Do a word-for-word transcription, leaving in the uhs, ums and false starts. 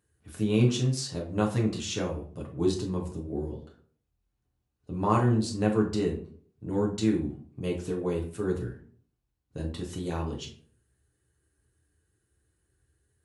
If the ancients have nothing to show but wisdom of the world, the moderns never did nor do make their way further than to theology.